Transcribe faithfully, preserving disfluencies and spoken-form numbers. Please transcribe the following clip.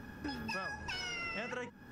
Vamos. Entra aqui.